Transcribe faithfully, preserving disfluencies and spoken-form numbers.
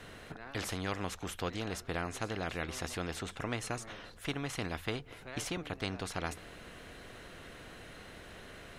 El Señor nos custodia en la esperanza de la realización de sus promesas, firmes en la fe y siempre atentos a las